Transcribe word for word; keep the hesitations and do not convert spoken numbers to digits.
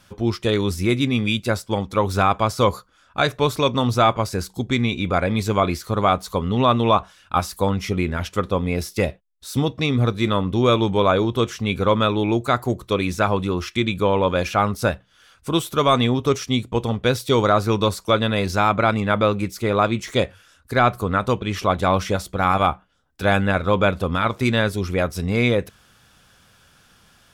Púšťajú s jediným víťazstvom v troch zápasoch. Aj v poslednom zápase skupiny iba remizovali s Chorvátskom nula nula a skončili na štvrtom mieste. Smutným hrdinom duelu bol aj útočník Romelu Lukaku, ktorý zahodil štyri gólové šance. Frustrovaný útočník potom pesťou vrazil do sklenenej zábrany na belgickej lavičke. Krátko na to prišla ďalšia správa. Tréner Roberto Martinez už viac nie je